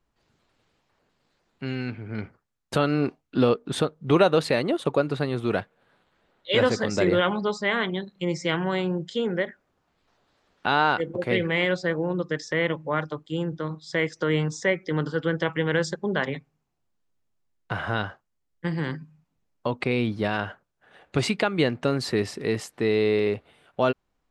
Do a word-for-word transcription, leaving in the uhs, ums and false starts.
Ujú. Son, lo, son, ¿dura doce años o cuántos años dura Eh, la doce sí, secundaria? duramos doce años, iniciamos en kinder, Ah, después ok. primero, segundo, tercero, cuarto, quinto, sexto y en séptimo, entonces tú entras primero de secundaria. Ajá. Ujú. Ok, ya. Pues sí cambia entonces, este, o algo.